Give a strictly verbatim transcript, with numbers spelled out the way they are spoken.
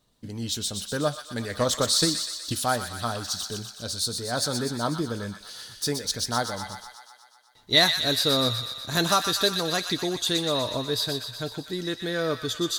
Vinicius som spiller, men jeg kan også godt se de fejl, han har i sit spil. Altså, så det er sådan lidt en ambivalent ting, jeg skal snakke om her. Ja, altså, han har bestemt nogle rigtig gode ting, og, og hvis han, han kunne blive lidt mere beslutsom